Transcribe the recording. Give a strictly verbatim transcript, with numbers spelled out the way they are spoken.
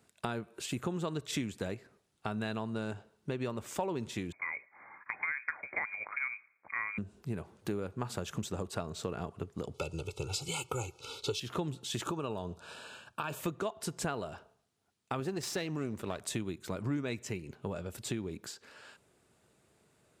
I she comes on the Tuesday, and then on the maybe on the following Tuesday, you know, do a massage, comes to the hotel and sort it out with a little bed and everything. I said, yeah, great. So she's comes, she's coming along. I forgot to tell her, I was in the same room for like two weeks, like room eighteen or whatever, for two weeks.